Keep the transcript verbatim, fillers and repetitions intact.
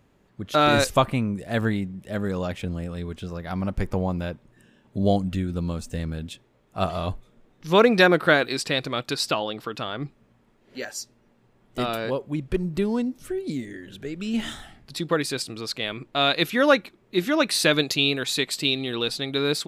which uh, is fucking every every election lately, which is like, I'm going to pick the one that won't do the most damage. Uh-oh. Voting Democrat is tantamount to stalling for time. Yes. It's uh, what we've been doing for years, baby. The two-party system's a scam. Uh, if you're like if you're like seventeen or sixteen and you're listening to this,